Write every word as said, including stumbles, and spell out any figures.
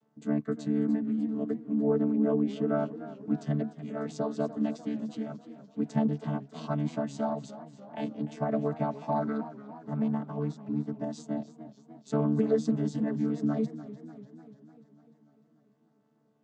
drink or two, maybe even a little bit more than we know we should have. We tend to beat ourselves up the next day at the gym. We tend to kind of punish ourselves and, and try to work out harder. That may not always be the best thing. So when we listen to this interview, it's nice